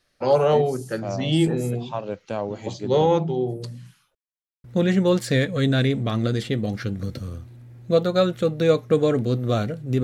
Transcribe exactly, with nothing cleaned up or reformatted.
حرارة الصيف آه والتلزيق الصيف الحر بتاعه وحش جدا. ومواصلات و... police বলছে ওই নারী বাংলাদেশি বংশোদ্ভূত। গতকাল চোদ্দই অক্টোবর বুধবার